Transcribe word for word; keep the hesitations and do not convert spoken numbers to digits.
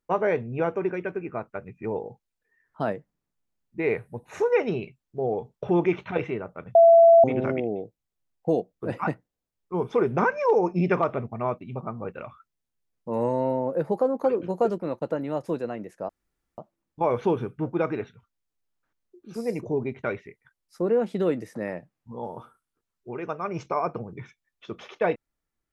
我が家に鶏がいた時があったんですよ。はい。で、もう常にもう攻撃態勢だったね。見るたびに。おー。ほう。えあうんそれ何を言いたかったのかなって今考えたら。おーえ、他のかご家族の方にはそうじゃないんですか？まあそうですよ。僕だけですよ。常に攻撃態勢。それはひどいですね。もう俺が何したと思うんです。ちょっと聞きたい。